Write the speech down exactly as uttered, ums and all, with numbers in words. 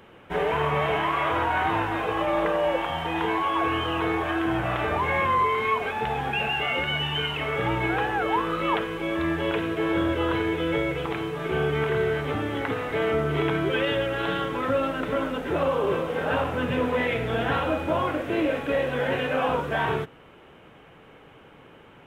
New England, I was born to be a sailor in an old town.